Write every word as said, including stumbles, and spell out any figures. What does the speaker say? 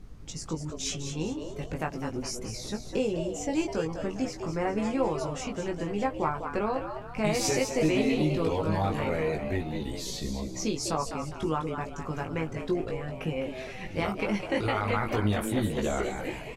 Francesco Guccini, interpretato da lui stesso, e inserito in quel disco meraviglioso uscito nel duemilaquattro che è Sette veli intorno al re, bellissimo. Sì, so che tu lo ami particolarmente, tu e anche, e anche... l'ha amato mia figlia.